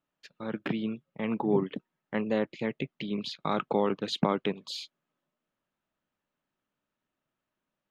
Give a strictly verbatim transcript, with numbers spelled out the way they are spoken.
Are green and gold, and the athletic teams are called the Spartans.